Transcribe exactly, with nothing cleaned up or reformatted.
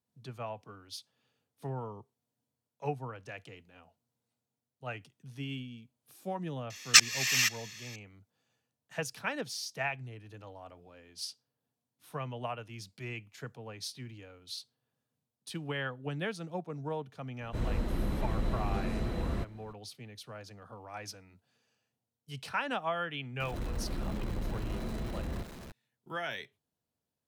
developers for over a decade now. Like, the formula for the open world game has kind of stagnated in a lot of ways from a lot of these big triple A studios, to where when there's an open world coming out like Far Cry or Immortals Phoenix Rising or Horizon, you kind of already know what's coming before you even play it. Right.